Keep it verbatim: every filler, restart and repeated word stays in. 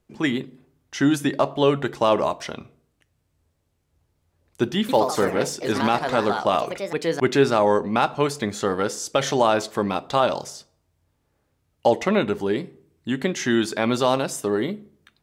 complete, choose the Upload to Cloud option. The default, default service is MapTiler Cloud, Cloud which, is, which, is, which is our map hosting service specialized for map tiles. Alternatively, you can choose Amazon S three,